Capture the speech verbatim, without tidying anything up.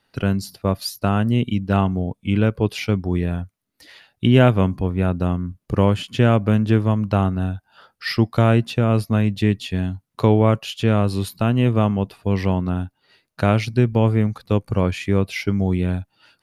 natręctwa wstanie i da mu, ile potrzebuje. I ja wam powiadam, proście, a będzie wam dane, szukajcie, a znajdziecie, kołaczcie, a zostanie wam otworzone. Każdy bowiem, kto prosi, otrzymuje,